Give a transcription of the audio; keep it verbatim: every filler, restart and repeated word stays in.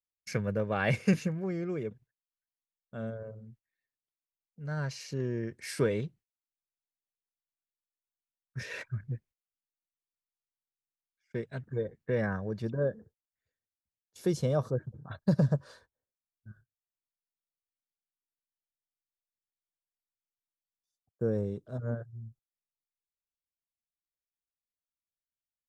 什么的吧？沐浴露也，嗯、那是水，水啊，对对啊，我觉得睡前要喝什么？对，嗯、